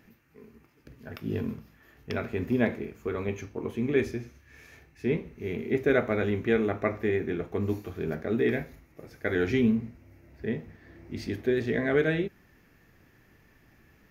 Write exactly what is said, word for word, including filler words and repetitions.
aquí en, en Argentina, que fueron hechos por los ingleses, ¿sí? Eh, esta era para limpiar la parte de los conductos de la caldera, para sacar el hollín, ¿sí? Y si ustedes llegan a ver ahí,